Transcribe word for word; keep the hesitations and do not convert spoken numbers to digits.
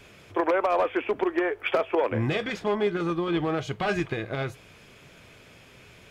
Problema, a vaše supruge, šta su one? Ne bismo mi da zadovoljimo naše, pazite,